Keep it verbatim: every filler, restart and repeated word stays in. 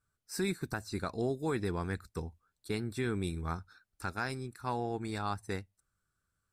水夫たちが大声でわめくと、原住民は互いに顔を見合わせ、